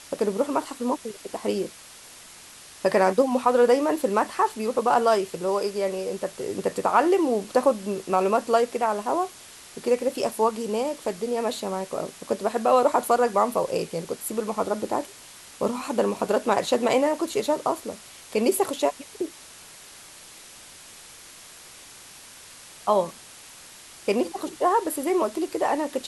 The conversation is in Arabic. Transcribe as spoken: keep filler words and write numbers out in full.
فكانوا بيروحوا المتحف المصري في التحرير. فكان عندهم محاضرة دايما في المتحف، بيروحوا بقى لايف، اللي هو ايه يعني، انت بت... انت بتتعلم وبتاخد معلومات لايف كده على الهوا، وكده كده في افواج هناك، فالدنيا ماشيه معاكوا قوي. فكنت بحب قوي اروح اتفرج معاهم في اوقات، يعني كنت اسيب المحاضرات بتاعتي واروح احضر المحاضرات مع ارشاد، مع ان انا ما كنتش ارشاد اصلا. كان نفسي اخشها. اه، كان نفسي اخشها، بس زي ما قلت لك كده انا ما كنتش